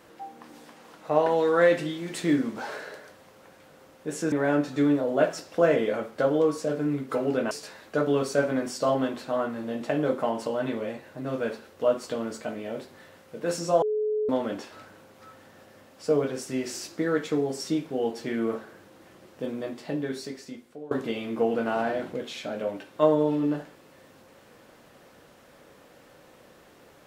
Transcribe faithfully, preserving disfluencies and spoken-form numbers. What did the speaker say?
Alrighty YouTube, this is around to doing a Let's Play of double oh seven GoldenEye. double oh seven installment on a Nintendo console anyway. I know that Bloodstone is coming out, but this is all the moment. So it is the spiritual sequel to the Nintendo sixty-four game GoldenEye, which I don't own.